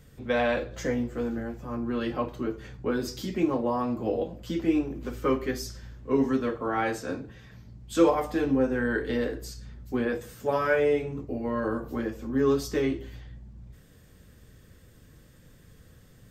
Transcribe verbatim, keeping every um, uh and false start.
that training for the marathon really helped with was keeping a long goal, keeping the focus over the horizon. So often, whether it's with flying or with real estate,